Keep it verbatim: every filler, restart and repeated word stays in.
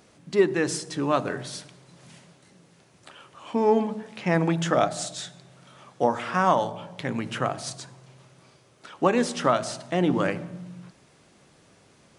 did this to others. Whom can we trust? Or how can we trust? What is trust anyway?